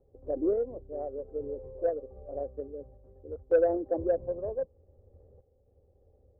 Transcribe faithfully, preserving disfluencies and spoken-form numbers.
también, o sea, los de los cuadros, para que los, que los puedan cambiar por drogas.